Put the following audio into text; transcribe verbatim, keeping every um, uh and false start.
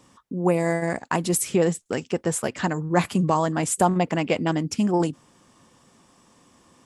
where I just hear this, like get this like kind of wrecking ball in my stomach and I get numb and tingly.